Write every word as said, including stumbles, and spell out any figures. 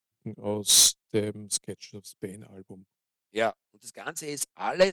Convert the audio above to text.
aus dem Sketches of Spain Album. Ja, und das Ganze ist alles